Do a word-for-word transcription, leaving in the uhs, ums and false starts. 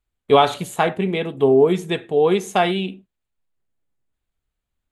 Eu acho que sai primeiro dois, depois sai.